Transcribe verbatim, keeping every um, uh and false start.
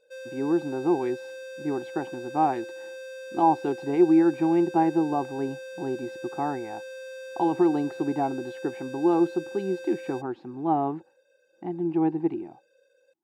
viewers, and as always, viewer discretion is advised. Also, today we are joined by the lovely Lady Spookaria. All of her links will be down in the description below, so please do show her some love, and enjoy the video.